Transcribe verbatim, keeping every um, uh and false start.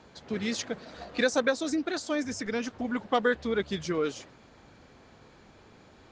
turística. Queria saber as suas impressões desse grande público para a abertura aqui de hoje.